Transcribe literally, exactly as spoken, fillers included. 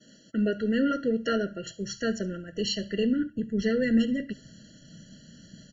Embatumeu la tortada pels costats amb la mateixa crema i poseu-hi ametlla picada.